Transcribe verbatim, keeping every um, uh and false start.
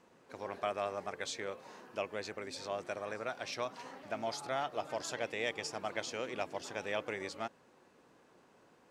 que formen part de la demarcació del Col·legi de Periodistes de la Terra de l'Ebre, això demostra la força que té aquesta demarcació i la força que té el periodisme